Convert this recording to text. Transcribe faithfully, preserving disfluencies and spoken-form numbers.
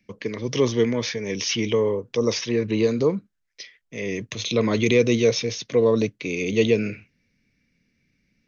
lo que nosotros vemos en el cielo, todas las estrellas brillando, eh, pues la mayoría de ellas es probable que ya hayan